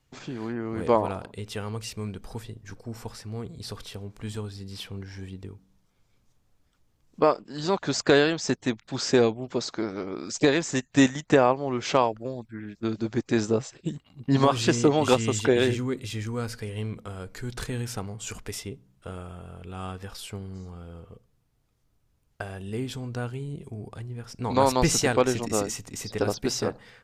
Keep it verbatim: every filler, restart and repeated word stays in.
Oui, oui, oui, Ouais, voilà, ben, et tirer un maximum de profit. Du coup, forcément, ils sortiront plusieurs éditions du jeu vidéo. ben, disons que Skyrim s'était poussé à bout parce que euh, Skyrim c'était littéralement le charbon du, de, de Bethesda. Il il Moi, marchait j'ai seulement grâce j'ai- à j'ai- j'ai Skyrim. joué, j'ai joué à Skyrim euh, que très récemment sur P C. Euh, la version euh, euh, Legendary ou anniversaire. Non, la Non, non, c'était spéciale. pas C'était légendaire. c'est- c'était- c'était C'était la la spéciale. spéciale.